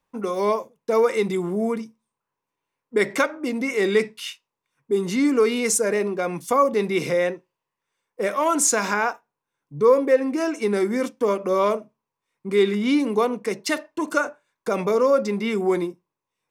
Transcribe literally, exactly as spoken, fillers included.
ɗo tawa e ndi wuuri. Ɓe kaɓɓi ndi e lekki, ɓe njiiloyi saren ngam fawde ndi heen. E on saha dombel ngel ina wirto ɗon, ngel yi ngonka cattuka ka mbaroodi ndi woni.